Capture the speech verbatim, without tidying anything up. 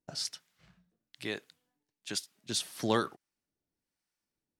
Get just just flirt